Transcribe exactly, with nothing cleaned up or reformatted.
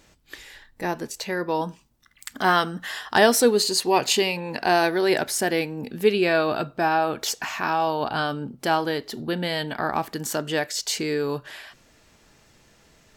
God, that's terrible. Um, I also was just watching a really upsetting video about how um, Dalit women are often subject to